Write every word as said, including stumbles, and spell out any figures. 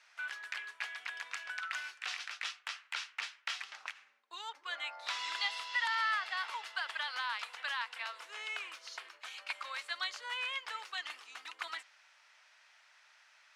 Upa, neguinho, na estrada, upa pra lá e pra cá, vixe, que coisa mais linda, upa, neguinho, como